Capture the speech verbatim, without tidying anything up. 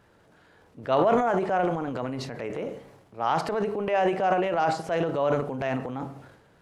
Governor అధికారాలు మనం గమనించినట్టయితే రాష్ట్రపతికి ఉండే అధికారాలే రాష్ట్ర స్థాయిలో గవర్నర్కు ఉంటాయనుకున్నాం.